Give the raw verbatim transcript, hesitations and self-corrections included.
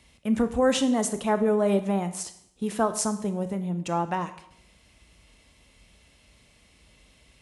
In proportion as the cabriolet advanced, he felt something within him draw back.